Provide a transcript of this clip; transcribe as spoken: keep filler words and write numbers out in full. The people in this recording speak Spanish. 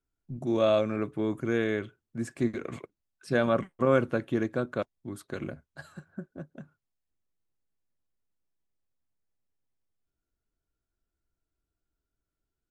Guau, no lo puedo creer. Dice que Ro- se llama Roberta quiere caca. Búscala.